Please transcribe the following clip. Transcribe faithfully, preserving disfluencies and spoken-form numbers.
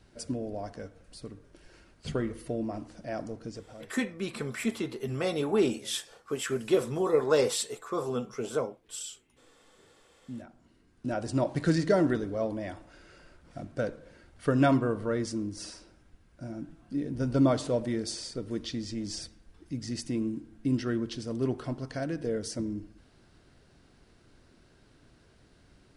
It's more like a sort of three to four month outlook as opposed. It could be computed in many ways, which would give more or less equivalent results. No, no, there's not, because he's going really well now. Uh, but for a number of reasons, uh, the, the most obvious of which is his existing injury, which is a little complicated. There are some